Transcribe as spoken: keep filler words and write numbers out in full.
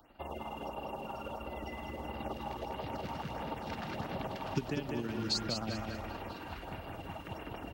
The devil in the sky.